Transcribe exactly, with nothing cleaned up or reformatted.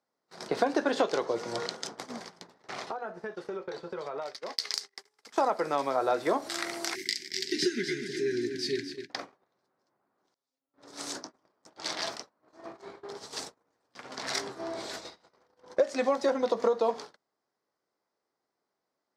Και φαίνεται περισσότερο κόκκινο. Αν αντιθέτως θέλω περισσότερο γαλάζιο, ξαναπερνάω με γαλάζιο. Και ξανακάνω αυτή τη διαδικασία. Έτσι λοιπόν φτιάχνουμε το πρώτο